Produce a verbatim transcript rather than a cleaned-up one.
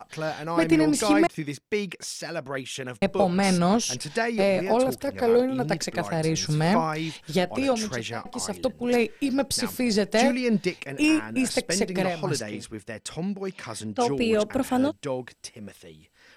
με την ενισχυμένη. Επομένως, ε, όλα αυτά καλό είναι να τα ξεκαθαρίσουμε, γιατί ο Μητσοτάκης αυτό που λέει ή με ψηφίζετε ή είστε ξεκρέμαστοι, το οποίο προφανώς